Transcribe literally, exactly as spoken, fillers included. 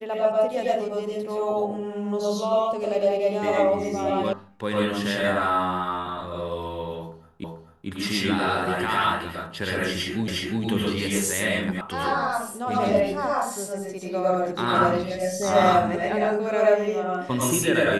la batteria tipo dentro uno slot che la ricaricava, mi pare. Poi non c'era uh, il C C, la ricarica, c'era il circuito G S M. Ah, no, c'era il C A S, se ti ricordi, tipo la G S M, era ancora prima. Considera